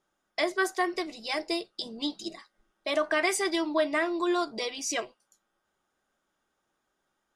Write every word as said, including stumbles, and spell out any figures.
Es bastante brillante y nítida, pero carece de un buen ángulo de visión.